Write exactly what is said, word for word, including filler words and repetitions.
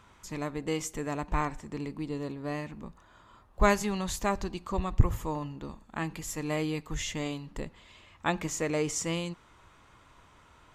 se la vedeste dalla parte delle guide del verbo, quasi uno stato di coma profondo, anche se lei è cosciente, anche se lei sente.